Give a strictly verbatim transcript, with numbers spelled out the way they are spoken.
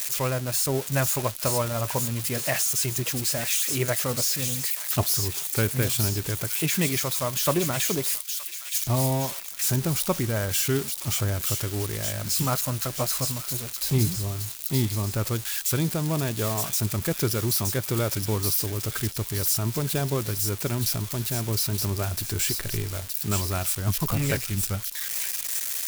lenne szó, nem fogadta volna el a community ezt a szintű csúszást. Évekről beszélünk. Abszolút, teljesen egyetértek. És mégis ott van. Stabil második? A, szerintem stabil első a saját kategóriájában. Smart contract platformok között. Így van. Így van. Tehát, hogy szerintem van egy a, szerintem kétezer-huszonkettő lehet, hogy borzasztó volt a kriptopiac szempontjából, de egy Ethereum szempontjából szerintem az átütő sikerével, nem az árfolyamokat tekintve.